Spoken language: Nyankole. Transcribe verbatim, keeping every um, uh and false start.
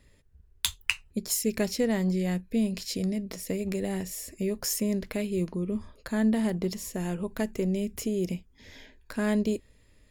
Ekisiika ky'erangi ya pinki kiine edirisa y'egiraasi ey'okusindika ahaiguru kandi aha dirisa hariho kateeni etiire kandi